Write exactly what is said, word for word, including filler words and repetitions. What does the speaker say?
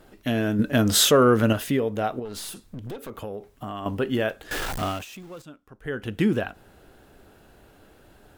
and and serve in a field that was difficult, um, but yet uh, she wasn't prepared to do that.